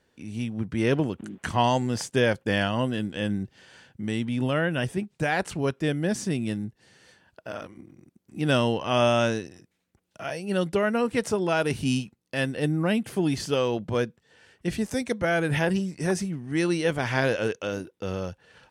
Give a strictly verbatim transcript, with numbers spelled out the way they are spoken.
he would be able to calm the staff down and, and maybe learn. I think that's what they're missing. And, um, you know, uh, I, you know, Darno gets a lot of heat, and, and rightfully so. But if you think about it, had he has he really ever had a a, a,